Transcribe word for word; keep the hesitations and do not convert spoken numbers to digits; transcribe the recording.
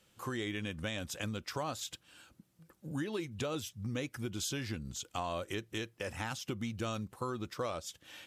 create in advance, and the trust really does make the decisions. Uh, it, it, it has to be done per the trust.